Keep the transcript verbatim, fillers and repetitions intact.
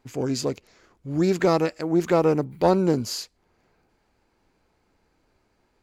before. He's like, we've got a, we've got an abundance